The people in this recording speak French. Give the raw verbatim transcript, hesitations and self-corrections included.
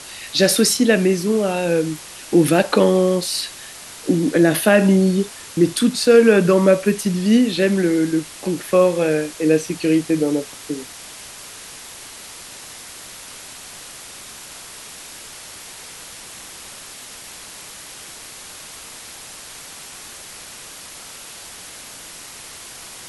J'associe la maison à, euh, aux vacances, ou la famille, mais toute seule dans ma petite vie, j'aime le, le confort euh, et la sécurité d'un appartement.